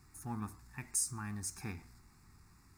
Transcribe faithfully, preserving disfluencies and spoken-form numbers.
form of x minus k.